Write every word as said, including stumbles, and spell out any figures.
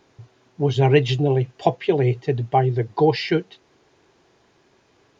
Was originally populated by the Goshute.